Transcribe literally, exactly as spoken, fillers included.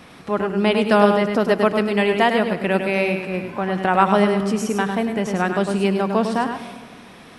por mérito de estos deportes minoritarios, que creo que, que con el trabajo de muchísima gente se van consiguiendo cosas,